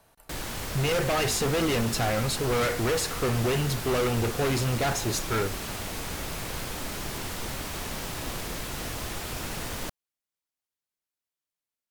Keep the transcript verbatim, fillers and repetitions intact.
Nearby civilian towns were at risk from winds blowing the poison gases through.